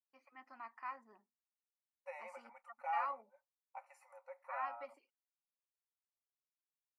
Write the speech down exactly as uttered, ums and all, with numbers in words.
Aquecimento na casa? Tem, mas é Assim, muito caro, natural? né. Aquecimento é Ah, eu caro. pensei